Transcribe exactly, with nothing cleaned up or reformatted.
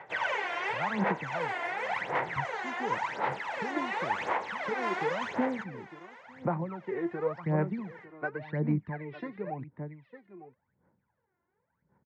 و حالا که اعتراض کردیم و به شدیدترین شکل